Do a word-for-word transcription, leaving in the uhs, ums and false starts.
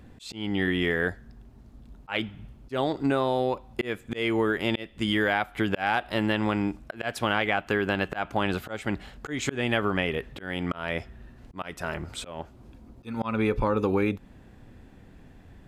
senior year. I don't know if they were in it the year after that, and then when that's when I got there. Then at that point as a freshman, pretty sure they never made it during my my time. So didn't want to be a part of the Wade.